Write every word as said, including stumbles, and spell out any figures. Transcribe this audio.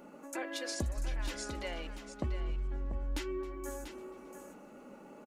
Purchase your tracks today.